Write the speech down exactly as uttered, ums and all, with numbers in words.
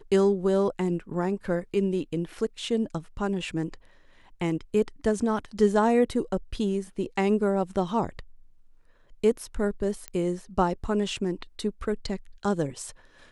ill will and rancor in the infliction of punishment, and it does not desire to appease the anger of the heart. Its purpose is by punishment to protect others,